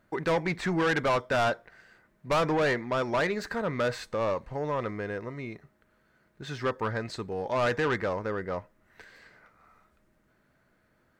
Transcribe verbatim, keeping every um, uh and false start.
Don't be too worried about that. By the way, my lighting's kind of messed up. Hold on a minute. Let me... This is reprehensible. Alright, there we go. There we go.